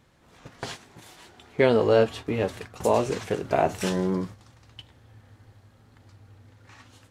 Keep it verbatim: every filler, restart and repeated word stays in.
Here on the left we have the closet for the bathroom.